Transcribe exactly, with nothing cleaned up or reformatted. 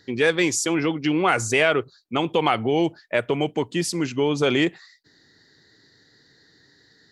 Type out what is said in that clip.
em dia é vencer um jogo de um a zero, não tomar gol, é, tomou pouquíssimos gols ali.